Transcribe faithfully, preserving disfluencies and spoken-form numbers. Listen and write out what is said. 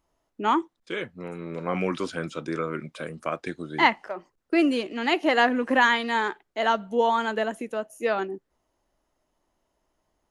no? Sì, non non ha molto senso a dire la ver cioè infatti è così. Ecco, quindi non è che la l'Ucraina è la buona della situazione.